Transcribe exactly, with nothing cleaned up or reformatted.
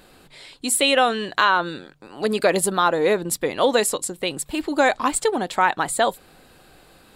You see it on um, when you go to Zomato, Urban Spoon, all those sorts of things. People go, I still want to try it myself.